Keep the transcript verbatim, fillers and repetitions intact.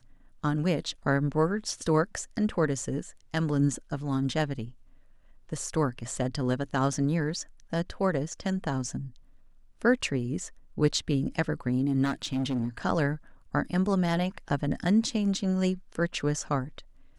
on which are embroidered storks and tortoises, emblems of longevity. The stork is said to live a thousand years, the tortoise ten thousand. Fir trees, which being evergreen and not changing their color, are emblematic of an unchangingly virtuous heart.